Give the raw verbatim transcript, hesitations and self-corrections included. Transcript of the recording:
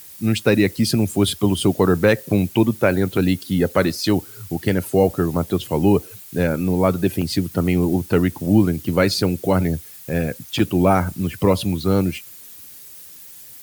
não estaria aqui se não fosse pelo seu quarterback, com todo o talento ali que apareceu, o Kenneth Walker, o Matheus falou, é, no lado defensivo também o, o Tariq Woolen, que vai ser um corner é, titular nos próximos anos.